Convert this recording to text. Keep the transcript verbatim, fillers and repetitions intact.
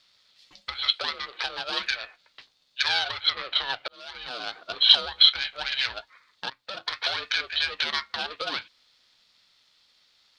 Spanish television. You're listening to audio, Salt State Radio.